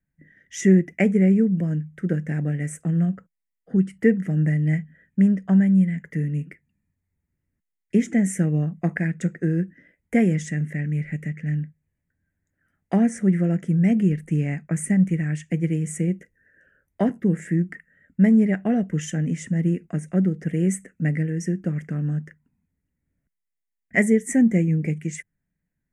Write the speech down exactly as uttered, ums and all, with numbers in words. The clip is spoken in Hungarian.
Sőt, egyre jobban tudatában lesz annak, hogy több van benne, mint amennyinek tűnik. Isten szava, akárcsak ő, teljesen felmérhetetlen. Az, hogy valaki megérti-e a Szentírás egy részét, attól függ, mennyire alaposan ismeri az adott részt megelőző tartalmat. Ezért szenteljünk egy kis